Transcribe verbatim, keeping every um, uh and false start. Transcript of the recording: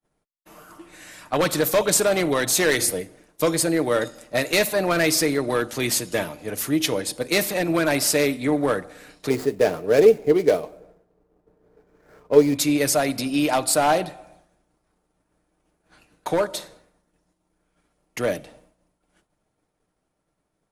I want you to focus it on your word, seriously. Focus on your word. And if and when I say your word, please sit down. You had a free choice. But if and when I say your word, please sit down. Ready? Here we go. O U T S I D E, outside. Court. Dread.